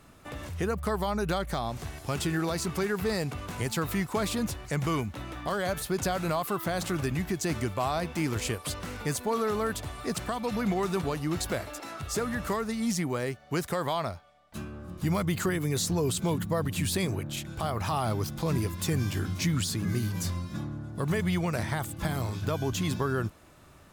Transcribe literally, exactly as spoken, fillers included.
Hit up Carvana dot com, punch in your license plate or V I N, answer a few questions, and boom, our app spits out an offer faster than you could say goodbye dealerships. And spoiler alert, it's probably more than what you expect. Sell your car the easy way with Carvana. You might be craving a slow smoked barbecue sandwich, piled high with plenty of tender, juicy meat. Or maybe you want a half pound double cheeseburger and